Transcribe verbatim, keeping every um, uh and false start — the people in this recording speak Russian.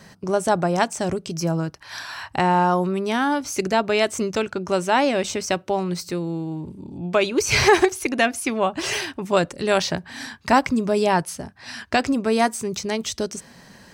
Глаза боятся, руки делают. Э, у меня всегда боятся не только глаза, я вообще вся полностью боюсь всегда всего. Вот, Лёша, как не бояться? Как не бояться начинать что-то